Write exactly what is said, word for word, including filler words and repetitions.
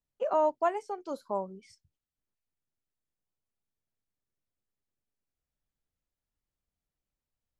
¿O cuáles son tus hobbies?